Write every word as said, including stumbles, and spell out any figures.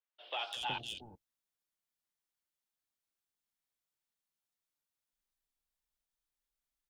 Fuck up.